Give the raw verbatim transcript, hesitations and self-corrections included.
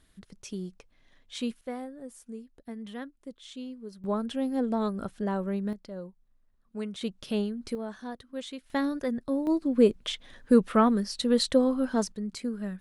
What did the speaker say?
and fatigue, she fell asleep and dreamt that she was wandering along a flowery meadow, when she came to a hut where she found an old witch who promised to restore her husband to her.